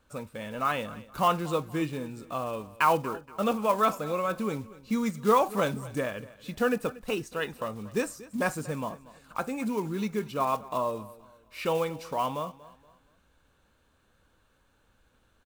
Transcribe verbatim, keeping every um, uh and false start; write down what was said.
wrestling fan, and I am, conjures up visions of Albert. Enough about wrestling, what am I doing? Huey's girlfriend's dead. She turned into paste right in front of him. This messes him up. I think they do a really good job of showing trauma